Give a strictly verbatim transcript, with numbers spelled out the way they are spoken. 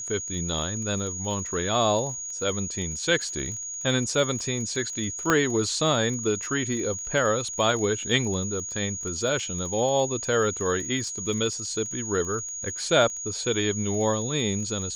fifty-nine, then of Montreal, seventeen sixty, and in seventeen sixty-three was signed the Treaty of Paris, by which England obtained possession of all the territory east of the Mississippi River except the city of New Orleans and a